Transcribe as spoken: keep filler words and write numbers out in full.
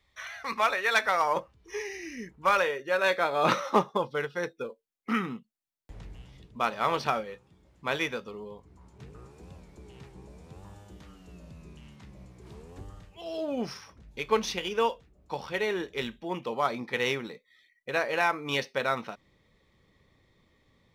Vale, ya la he cagado. Vale, ya la he cagado. Perfecto. Vale, vamos a ver. Maldito turbo. Uff. He conseguido coger el, el punto. Va, increíble. Era, era mi esperanza.